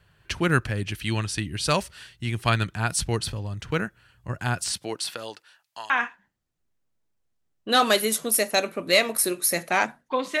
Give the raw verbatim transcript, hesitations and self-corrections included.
Twitter page if you want to see it yourself. You can find them at Sportsfeld on Twitter or at Sportsfeld on... Ah. Não, mas eles consertaram o problema? Conseguiram consertar? Consertaram.